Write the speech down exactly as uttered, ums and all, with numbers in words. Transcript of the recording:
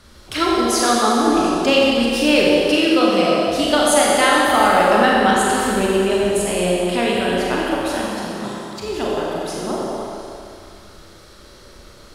Counting stole my money. David McHugh, Google him. He got sent down for it. I remember my staff ringing me up and saying, Kerry got his bankruptcy. I was like, geez, not bankruptcy, what?